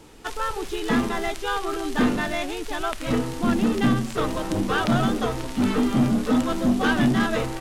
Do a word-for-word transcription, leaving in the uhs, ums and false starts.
Muchilanga le echó burundanga, le hincha los pies, monina, songo tumba borondo, songo tumba Bernabe.